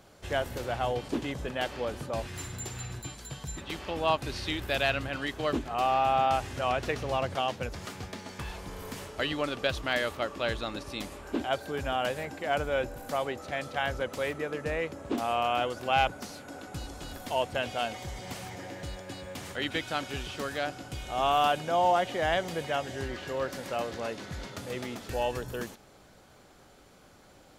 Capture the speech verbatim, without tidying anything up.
chest because of how deep the neck was. So. Did you pull off the suit that Adam Henrique wore? Uh, no, it takes a lot of confidence. Are you one of the best Mario Kart players on this team? Absolutely not. I think out of the probably ten times I played the other day, uh, I was lapped all ten times. Are you a big time Jersey Shore guy? Uh, no, actually I haven't been down to Jersey Shore since I was like maybe twelve or thirteen.